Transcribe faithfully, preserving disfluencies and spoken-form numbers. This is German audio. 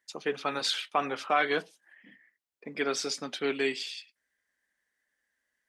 ist auf jeden Fall eine spannende Frage. Ich denke, das ist natürlich